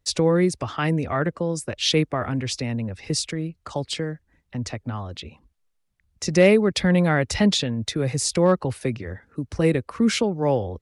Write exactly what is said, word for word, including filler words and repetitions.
stories behind the articles that shape our understanding of history, culture, and technology. Today, we're turning our attention to a historical figure who played a crucial role